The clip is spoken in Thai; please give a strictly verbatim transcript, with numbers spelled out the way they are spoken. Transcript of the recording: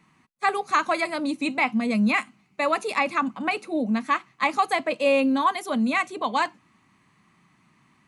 ถ้าลูกค้าเขายังจะมีฟีดแบ็กมาอย่างเงี้ยแปลว่าที่ไอทำไม่ถูกนะคะไอเข้าใจไปเองเนาะในส่วนเนี้ยที่บอกว่า